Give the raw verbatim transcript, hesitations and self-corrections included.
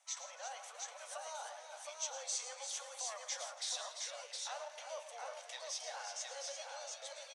twenty-nine for twenty-five. Enjoy samples from farm trucks, some trucks. I don't give a fork.